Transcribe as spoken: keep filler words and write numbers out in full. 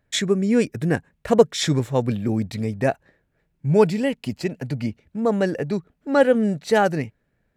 ꯁꯨꯕ ꯃꯤꯑꯣꯏ ꯑꯗꯨꯅ ꯊꯕꯛ ꯁꯨꯕ ꯐꯥꯎꯕ ꯂꯣꯏꯗ꯭ꯔꯤꯉꯩꯗ ꯃꯣꯗ꯭ꯌꯨꯂꯔ ꯀꯤꯆꯟ ꯑꯗꯨꯒꯤ ꯃꯃꯜ ꯑꯗꯨ ꯃꯔꯝ ꯆꯥꯗꯅ